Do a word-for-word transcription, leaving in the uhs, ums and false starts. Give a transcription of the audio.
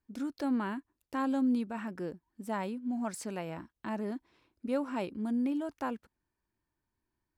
ध्रुथमआ तालमनि बाहागो जाय महर सोलाया, आरो बेवहाय मोननैल' तालफोर थायो।